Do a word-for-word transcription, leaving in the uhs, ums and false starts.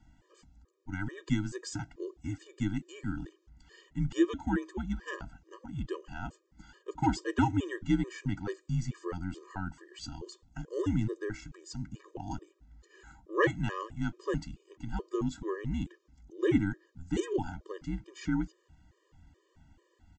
Whatever you give is acceptable if you give it eagerly. And give according to what you have, not what you don't have. Of course, I don't mean your giving should make life easy for others and hard for yourselves. I only mean that there should be some equality. Right now, you have plenty and can help those who are in need. Later, they will have plenty and can share with you.